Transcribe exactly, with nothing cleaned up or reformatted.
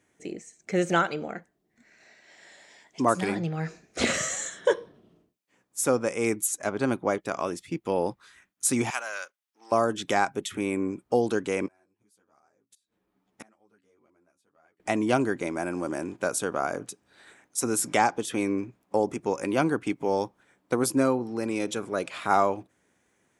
because it's not anymore. It's Marketing. Not anymore. So the AIDS epidemic wiped out all these people. So you had a large gap between older gay men who survived and older gay women that survived and younger gay men and women that survived. So this gap between old people and younger people, there was no lineage of like how